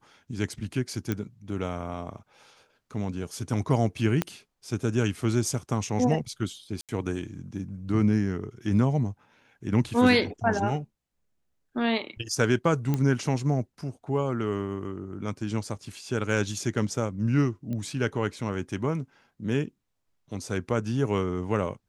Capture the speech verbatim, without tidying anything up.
ils expliquaient que c'était de, de la... Comment dire? C'était encore empirique, c'est-à-dire ils faisaient certains changements, Ouais. parce que c'est sur des, des données euh, énormes, et donc ils faisaient Oui, des voilà. changements. Ouais. Ils ne savaient pas d'où venait le changement, pourquoi le- l'intelligence artificielle réagissait comme ça, mieux, ou si la correction avait été bonne, mais on ne savait pas dire, euh, voilà,